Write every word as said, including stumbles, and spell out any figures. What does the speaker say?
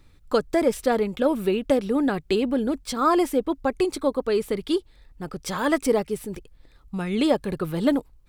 కొత్త రెస్టారెంట్లో వెయిటర్లు నా టేబుల్ను చాలాసేపు పట్టించుకోకపోయేసరికి నాకు చాలా చిరాకేసింది. మళ్ళీ అక్కడకు వెళ్ళను.